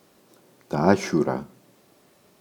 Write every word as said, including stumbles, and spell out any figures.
Τα άχυρα